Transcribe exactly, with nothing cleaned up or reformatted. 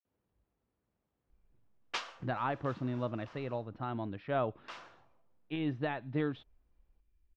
that I personally love, and I say it all the time on the show, is that there's